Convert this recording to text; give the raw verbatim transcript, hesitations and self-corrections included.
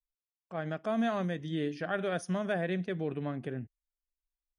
Qaymeqamê Amediyê ji erd û esman ve herêm tê bordûmankirin.